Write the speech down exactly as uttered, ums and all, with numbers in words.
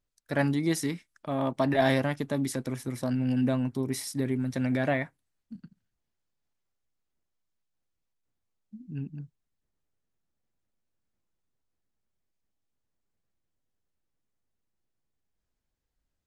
Keren juga sih. Eh, pada akhirnya kita bisa terus-terusan mengundang turis dari mancanegara ya. Mm-mm.